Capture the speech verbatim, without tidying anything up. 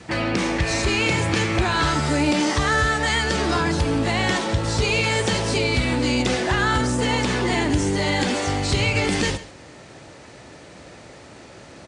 She's the prom queen, I'm in the marching band. She is a cheerleader, I'm sitting in the stands. She gets the